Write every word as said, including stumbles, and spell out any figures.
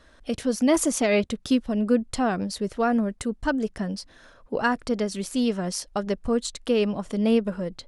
It was necessary to keep on good terms with one or two publicans who acted as receivers of the poached game of the neighborhood.